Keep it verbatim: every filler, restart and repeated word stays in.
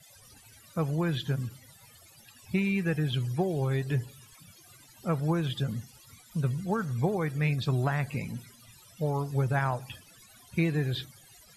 of wisdom. He that is void of wisdom. The word void means lacking or without. He that is